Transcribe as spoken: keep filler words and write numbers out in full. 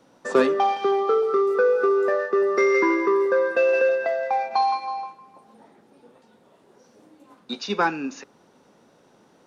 Sei.一番